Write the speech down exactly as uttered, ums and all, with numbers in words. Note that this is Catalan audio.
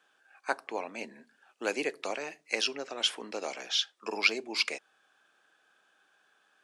Actualment, la directora és una de les fundadores, Roser Busquet.